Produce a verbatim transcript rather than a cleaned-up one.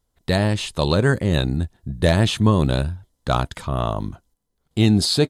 dash the letter N dash Mona dot com. In six